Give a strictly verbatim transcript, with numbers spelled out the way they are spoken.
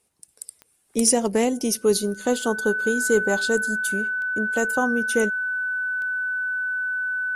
Izarbel dispose d'une crèche d'entreprise et héberge Aditu, une plateforme mutualisée.